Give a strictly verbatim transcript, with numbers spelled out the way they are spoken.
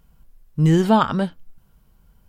Nedvarme.